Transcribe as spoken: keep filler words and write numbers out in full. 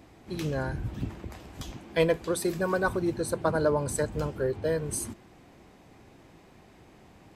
Tina, ay nag-proceed naman ako dito sa pangalawang set ng curtains.